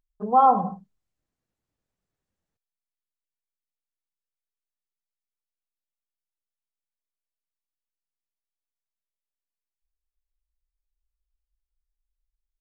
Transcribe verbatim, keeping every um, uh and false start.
đúng không?